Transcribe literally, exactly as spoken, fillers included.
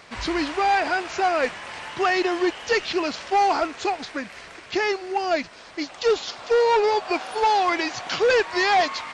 to his right hand side, played a ridiculous forehand topspin, came wide, he's just fallen on the floor and it's clipped the edge.